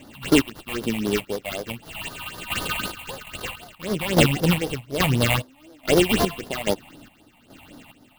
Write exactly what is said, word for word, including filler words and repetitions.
four thousand. No, no, I'm going to get one now. I think this is the final.